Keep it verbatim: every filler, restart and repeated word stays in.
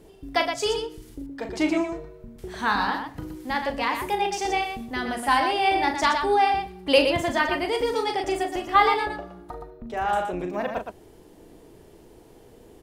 कच्ची कच्ची क्यों? हाँ, ना तो गैस कनेक्शन है, ना मसाले है, ना चाकू है। प्लेट में सजा के दे देती हूँ तुम्हें कच्ची सब्जी, खा लेना। क्या तुम भी तुम्हारे